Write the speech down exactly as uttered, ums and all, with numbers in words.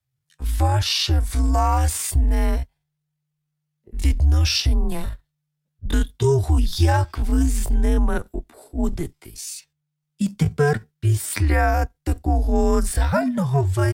ваше власне відношення до того, як ви з ними обходитесь. І тепер після такого загального